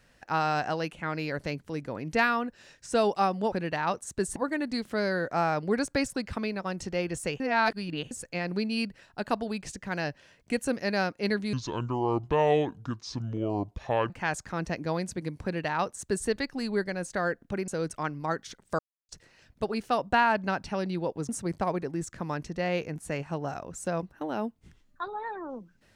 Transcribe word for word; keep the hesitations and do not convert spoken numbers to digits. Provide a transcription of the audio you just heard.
Uh, L A County are thankfully going down. So um, we'll put it out. Specific- we're going to do for, um, we're just basically coming on today to say, and we need a couple weeks to kind of get some in, uh, interviews under our belt, get some more podcast content going so we can put it out. Specifically, we're going to start putting episodes on March first. But we felt bad not telling you what was, so we thought we'd at least come on today and say hello. So hello. Hello.